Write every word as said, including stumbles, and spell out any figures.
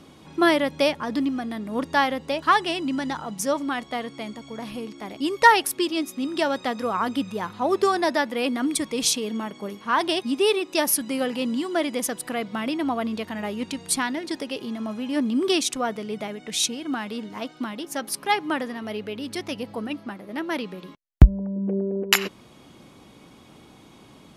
ಇರುತ್ತೆ, ಅದು ನಿಮ್ಮನ್ನ ನೋಡ್ತಾ ಇರುತ್ತೆ, ಹಾಗೆ ನಿಮ್ಮನ್ನ ಅಬ್ಸರ್ವ್ ಮಾಡ್ತಾ ಇರುತ್ತೆ ಅಂತ ಕೂಡ ಹೇಳ್ತಾರೆ. ಇಂಥ ಎಕ್ಸ್ಪೀರಿಯನ್ಸ್ ನಿಮ್ಗೆ ಯಾವತ್ತಾದ್ರೂ ಆಗಿದ್ಯಾ? ಹೌದು ಅನ್ನೋದಾದ್ರೆ ನಮ್ ಜೊತೆ ಶೇರ್ ಮಾಡ್ಕೊಳ್ಳಿ. ಹಾಗೆ ಇದೇ ರೀತಿಯ ಸುದ್ದಿಗಳಿಗೆ ನೀವು ಮರಿದೆ ಸಬ್ಸ್ಕ್ರೈಬ್ ಮಾಡಿ ನಮ್ಮ one India Kannada YouTube channel. ಜೊತೆಗೆ ಈ ನಮ್ಮ ವಿಡಿಯೋ ನಿಮ್ಗೆ ಇಷ್ಟವಾದಲ್ಲಿ ದಯವಿಟ್ಟು ಶೇರ್ ಮಾಡಿ, ಲೈಕ್ ಮಾಡಿ, ಸಬ್ಸ್ಕ್ರೈಬ್ ಮಾಡೋದನ್ನ ಮರಿಬೇಡಿ, ಜೊತೆಗೆ ಕಾಮೆಂಟ್ ಮಾಡೋದನ್ನ ಮರಿಬೇಡಿ.